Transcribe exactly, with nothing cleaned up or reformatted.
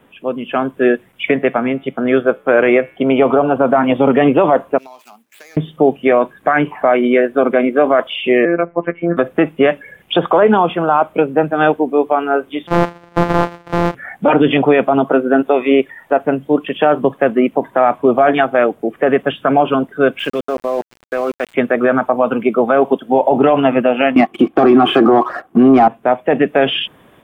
przewodniczący świętej pamięci pan Józef Ryjewski mieli ogromne zadanie zorganizować samorząd, przejąć spółki od państwa i je zorganizować, rozpocząć inwestycje. Przez kolejne osiem lat prezydentem Ełku był pan Zdzisław. Bardzo dziękuję panu prezydentowi za ten twórczy czas, bo wtedy i powstała pływalnia w Ełku. Wtedy też samorząd przygotował Ojca Świętego Jana Pawła drugiego w Ełku. To było ogromne wydarzenie w historii naszego miasta. Wtedy też